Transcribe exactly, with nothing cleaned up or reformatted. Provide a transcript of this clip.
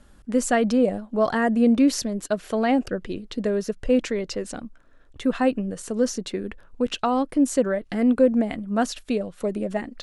This idea will add the inducements of philanthropy to those of patriotism, to heighten the solicitude which all considerate and good men must feel for the event.